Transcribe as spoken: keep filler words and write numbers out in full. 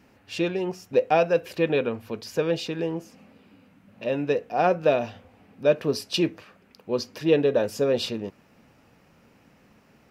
shillings, the other three hundred forty-seven shillings, and the other that was cheap was three hundred seven shillings.